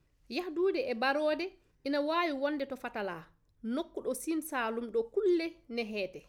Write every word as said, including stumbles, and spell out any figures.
yahdude e barode ina wawi wonde to fatala nokku ɗo Sine Saloum ɗo kulle nehete